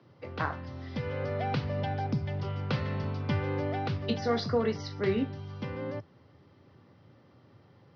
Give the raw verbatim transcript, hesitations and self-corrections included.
app. Its source code is free.